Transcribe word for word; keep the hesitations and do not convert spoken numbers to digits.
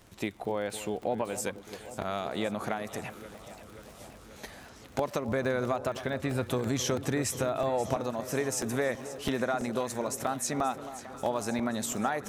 koje su obaveze jednog hranitelja. Portal B devedeset dva tačka net izdato više od trideset dve hiljade radnih dozvola strancima. Ova zanimanja su najteža.